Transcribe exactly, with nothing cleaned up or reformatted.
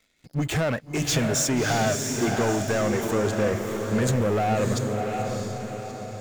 we kind of itching to see how it goes down their first day. I mean, it's gonna be a lot of us.